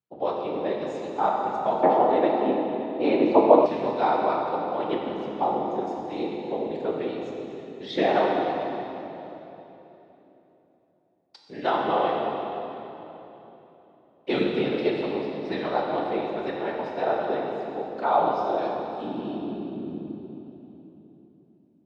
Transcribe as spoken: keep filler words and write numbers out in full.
O modo gameplay é assim, a principal questão dele é que ele só pode ser jogado a campanha principal, vamos dizer assim, dele, uma única vez. Geralmente. Não, não é. Eu entendo que ele só consegue ser jogado uma vez, mas ele não é considerado lento por causa que